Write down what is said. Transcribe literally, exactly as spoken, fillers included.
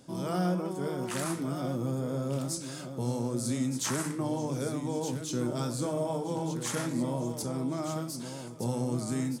غرق غم است. باز این چه نوحه و چه عذاب و چه ماتم است. باز این